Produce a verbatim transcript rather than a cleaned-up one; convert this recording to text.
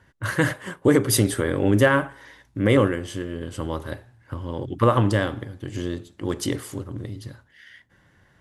我也不清楚诶，我们家没有人是双胞胎，然后我不知道他们家有没有，对，就是我姐夫他们那一家。